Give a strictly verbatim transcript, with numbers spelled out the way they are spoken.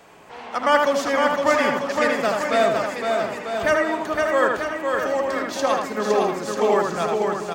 And Marco Shea with brilliant wins that spell. Kerry will come third. fourteen shots in a row with the scores now.